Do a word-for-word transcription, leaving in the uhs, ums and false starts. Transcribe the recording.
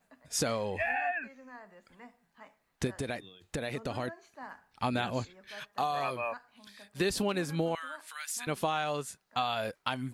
So did, did I did I hit the heart on that yes. one? Uh, this one is more for us cinephiles. Uh, I'm